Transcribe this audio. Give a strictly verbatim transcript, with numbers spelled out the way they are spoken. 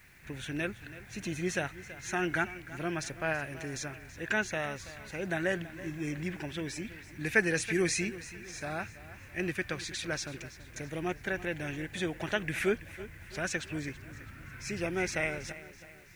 professionnels. Si tu utilises ça sans gants, vraiment c'est pas intéressant. Et quand ça, ça est dans l'air libre comme ça aussi, le fait de respirer aussi, ça a un effet toxique sur la santé. C'est vraiment très très dangereux. Puis au contact du feu, ça va s'exploser. Si jamais ça, ça